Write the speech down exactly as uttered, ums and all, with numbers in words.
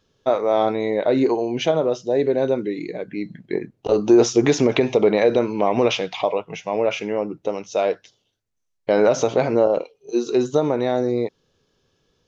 يعني اي، ومش انا بس، ده اي بني ادم بي بي بي- ده- اصل جسمك انت بني ادم معمول عشان يتحرك، مش معمول عشان يقعد بالثمان ساعات. يعني للاسف احنا الز- الزمن يعني.